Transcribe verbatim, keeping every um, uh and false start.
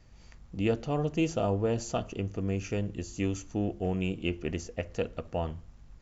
the authorities are aware such information is useful only if IT is acted upon